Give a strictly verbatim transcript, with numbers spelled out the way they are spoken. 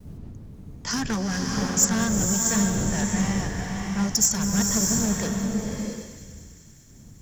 ถ้าเราวางโครงสร้างและวิจารณ์ตั้งแต่แรกเราจะสามารถทำให้มันเกิด